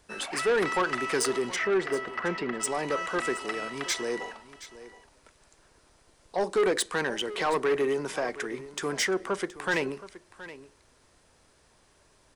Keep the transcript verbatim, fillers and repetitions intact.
is very important because it ensures that the printing is lined up perfectly on each label. All Godex printers are calibrated in the factory to ensure perfect printing